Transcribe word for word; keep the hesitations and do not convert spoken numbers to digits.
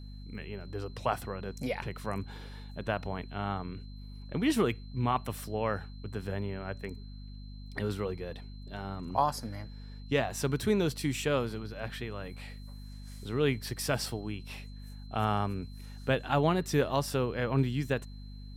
you know, there's a plethora to yeah. pick from at that point. Um, and we just really mopped the floor with the venue. I think it was really good. Um, awesome, man. Yeah. So between those two shows, it was actually like, it was a really successful week. Um, but I wanted to also, I wanted to use that